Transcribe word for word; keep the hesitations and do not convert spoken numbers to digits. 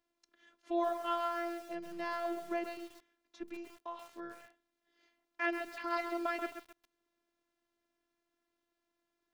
For I am now ready to be offered, and the time might have